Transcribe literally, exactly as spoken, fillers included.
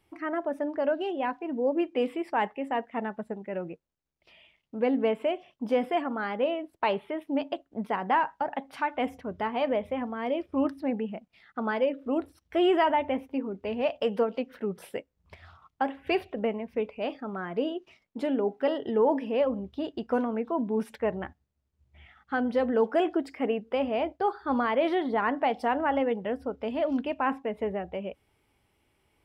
खाना पसंद करोगे या फिर वो भी देसी स्वाद के साथ खाना पसंद करोगे? वेल well, वैसे जैसे हमारे स्पाइसेस में एक ज़्यादा और अच्छा टेस्ट होता है, वैसे हमारे फ्रूट्स में भी है। हमारे फ्रूट्स कई ज़्यादा टेस्टी होते हैं एक्जोटिक फ्रूट्स से। और फिफ्थ बेनिफिट है हमारी जो लोकल लोग हैं उनकी इकोनॉमी को बूस्ट करना। हम जब लोकल कुछ खरीदते हैं तो हमारे जो जान पहचान वाले वेंडर्स होते हैं उनके पास पैसे जाते हैं।